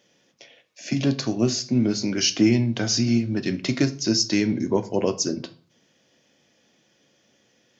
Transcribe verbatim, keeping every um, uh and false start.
Viele Touristen müssen gestehen, dass sie mit dem Ticketsystem überfordert sind.